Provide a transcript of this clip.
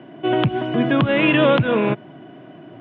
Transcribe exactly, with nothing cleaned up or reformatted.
with the weight of the